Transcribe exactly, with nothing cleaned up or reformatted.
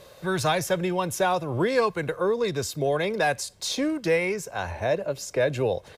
I seventy-one South reopened early this morning. That's two days ahead of schedule.